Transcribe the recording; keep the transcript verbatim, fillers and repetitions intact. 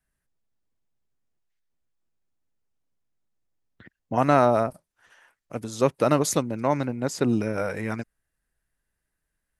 ما انا بالظبط، انا اصلا من نوع من الناس اللي يعني